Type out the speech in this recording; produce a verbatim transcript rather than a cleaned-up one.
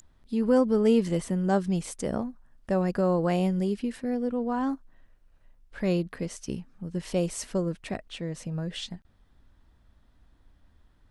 You will believe this and love me still, though I go away and leave you for a little while?" prayed Christie, with a face full of treacherous emotion.